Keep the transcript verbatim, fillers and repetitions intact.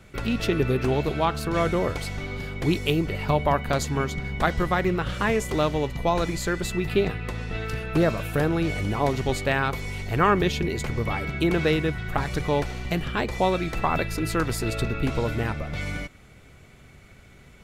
each individual that walks through our doors. We aim to help our customers by providing the highest level of quality service we can. We have a friendly and knowledgeable staff, and our mission is to provide innovative, practical, and high-quality products and services to the people of Napa.